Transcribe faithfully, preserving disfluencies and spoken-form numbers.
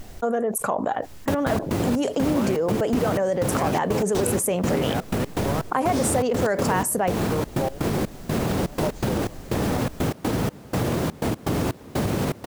know that it's called that. I don't know. You, you do, but you don't know that it's called that because it was the same for me. I had to study it for a class that I...